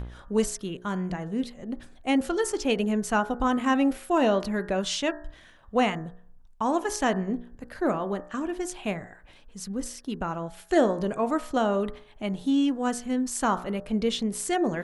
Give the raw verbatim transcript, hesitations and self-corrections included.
whiskey undiluted, and felicitating himself upon having foiled her ghost ship, when, all of a sudden, the curl went out of his hair, his whiskey bottle filled and overflowed, and he was himself in a condition similar